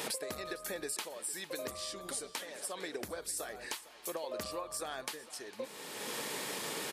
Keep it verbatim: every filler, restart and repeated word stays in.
Their independence cards, even their shoes and pants. I made a website with all the drugs I invented.